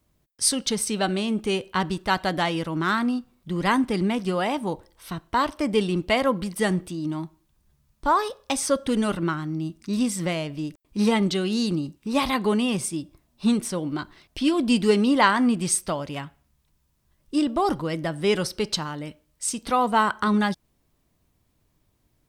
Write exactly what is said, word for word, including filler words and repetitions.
Successivamente abitata dai Romani, durante il Medioevo fa parte dell'impero bizantino. Poi è sotto i Normanni, gli Svevi, gli Angioini, gli Aragonesi, insomma, più di duemila anni di storia. Il borgo è davvero speciale, si trova a un'altezza